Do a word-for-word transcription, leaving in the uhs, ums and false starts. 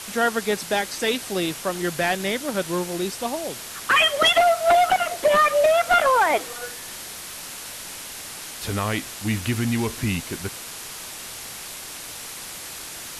driver gets back safely from your bad neighborhood, we'll release the hold. I, we don't live in a bad neighborhood! Tonight, we've given you a peek at the